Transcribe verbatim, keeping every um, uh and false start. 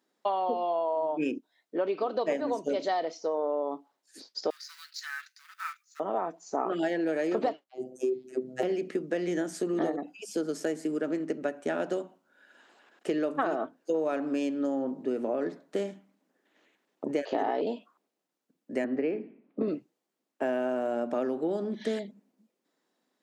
Oh, Sì, lo ricordo proprio con penso. piacere sto sto sto concerto, una pazza, una No, pazza. e allora io Proprio i più belli, più belli in assoluto che ho Eh. visto so stati sicuramente Battiato, che l'ho Ah. visto almeno due volte. De André Okay. De André, Mh. uhm, Paolo Conte